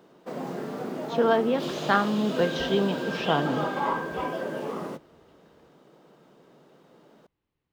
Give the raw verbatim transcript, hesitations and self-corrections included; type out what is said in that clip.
человек с самыми большими ушами